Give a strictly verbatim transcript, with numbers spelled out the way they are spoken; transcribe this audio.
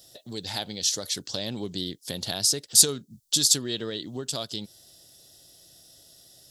with having a structured plan would be fantastic. So just to reiterate, we're talking